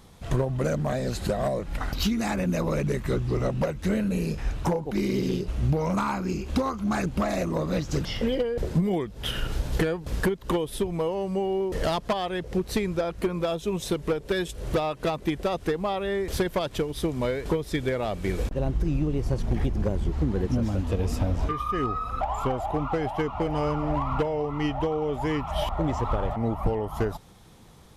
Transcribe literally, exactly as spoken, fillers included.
Problema este alta. Cine are nevoie de căldură? Bătrânii, copiii, bolnavii, tocmai pe aia lovește. E mult, că cât consumă omul apare puțin, dar când ajungi să plătești la cantitate mare, se face o sumă considerabilă. De la întâi iulie s-a scumpit gazul, cum vedeți asta? Nu mă interesează. Știu, se scumpește până în două mii douăzeci. Cum mi se pare? Nu folosesc.